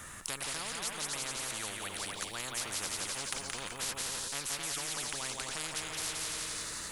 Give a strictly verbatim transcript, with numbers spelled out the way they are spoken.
Then how does the man feel when he glances at the open book and sees only blank pages?